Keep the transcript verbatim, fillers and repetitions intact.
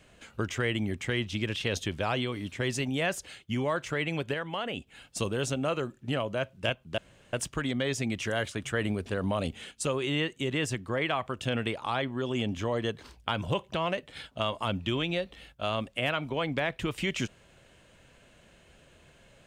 or trading your trades, you get a chance to evaluate your trades. And yes, you are trading with their money. So there's another, you know, that that that. That's pretty amazing that you're actually trading with their money. So it, it is a great opportunity. I really enjoyed it. I'm hooked on it. Uh, I'm doing it. Um, and I'm going back to a futures